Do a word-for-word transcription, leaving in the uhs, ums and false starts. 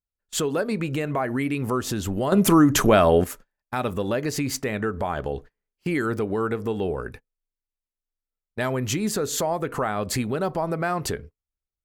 So let me begin by reading verses one through twelve out of the Legacy Standard Bible. Hear the word of the Lord. Now when Jesus saw the crowds, he went up on the mountain.